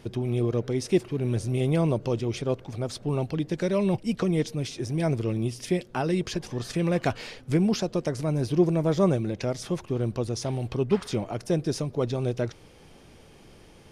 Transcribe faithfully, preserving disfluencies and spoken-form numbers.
Unii Europejskiej, w którym zmieniono podział środków na wspólną politykę rolną i konieczność zmian w rolnictwie, ale i przetwórstwie mleka. Wymusza to tak zwane zrównoważone mleczarstwo, w którym poza samą produkcją akcenty są kładzione tak